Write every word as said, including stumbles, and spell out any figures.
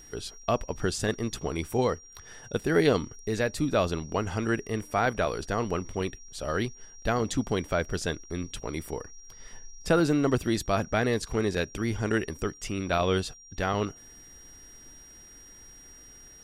up a percent in twenty-four. Ethereum is at two thousand one hundred five dollars, down one point, sorry, down two point five percent in twenty-four. Tether's in the number three spot. Binance Coin is at three hundred thirteen dollars, down